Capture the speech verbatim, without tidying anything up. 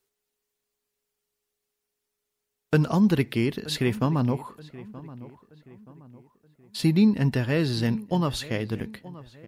Een andere keer schreef mama nog: Céline en Thérèse zijn onafscheidelijk.